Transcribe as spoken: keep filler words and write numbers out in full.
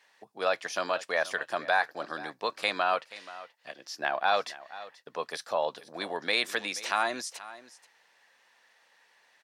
We liked her so much, we asked her to come back when her new book came out, and it's now out. The book is called We Were Made for These Times.